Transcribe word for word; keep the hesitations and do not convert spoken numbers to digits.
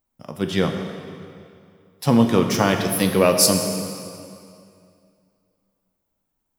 Uh, but yeah, Tomoko tried to think about something.